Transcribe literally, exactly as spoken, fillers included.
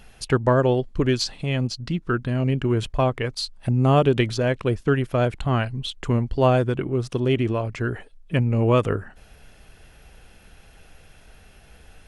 Mister Bartle put his hands deeper down into his pockets and nodded exactly thirty-five times to imply that it was the lady lodger and no other.